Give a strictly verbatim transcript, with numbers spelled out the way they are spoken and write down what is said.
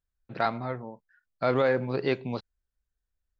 ब्राह्मण हूँ और वह एक